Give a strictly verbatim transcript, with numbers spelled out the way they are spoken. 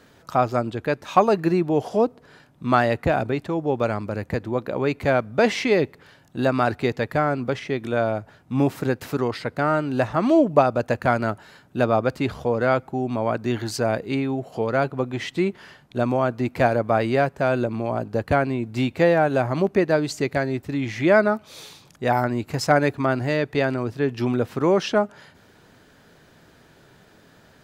قازانجەکەت هەڵەگری بۆ خۆت مایەکە ئەبەیتەوە بۆ بەرامبەرەکەت وەک ئەوەی کە بەشێک لە مارکێتەکان بەشێک لە مفرەت فرۆشەکان لە هەموو بابەتەکانە لە بابەتی خۆراک و مەوادی غذایی و خۆراک بەگشتی لە موادی کارەباییاتە لە موادەکانی دیکەیە لە هەموو پێداویستیەکانی تری ژیانە یعنی کەسانێکمان هەیە پێیانەوترێت جوملە فرۆشە